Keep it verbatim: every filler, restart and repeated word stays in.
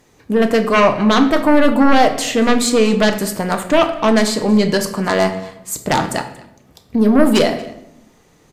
Dlatego mam taką regułę, trzymam się jej bardzo stanowczo, ona się u mnie doskonale sprawdza. Nie mówię,